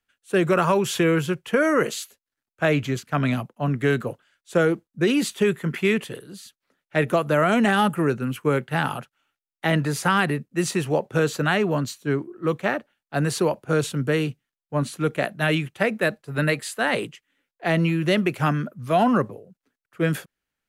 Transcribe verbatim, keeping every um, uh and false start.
So you've got a whole series of tourist pages coming up on Google. So these two computers had got their own algorithms worked out and decided this is what person A wants to look at and this is what person B wants to look at. Now, you take that to the next stage and you then become vulnerable to information